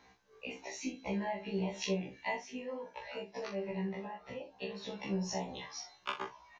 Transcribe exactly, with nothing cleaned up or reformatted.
Este sistema de afiliación ha sido objeto de gran debate en los últimos años.